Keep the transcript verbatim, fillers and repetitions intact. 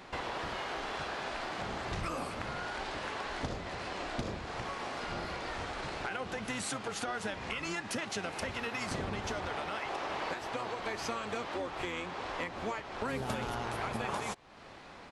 I don't think these superstars have any intention of taking it easy on each other tonight. That's not what they signed up for, King. And quite frankly, I think these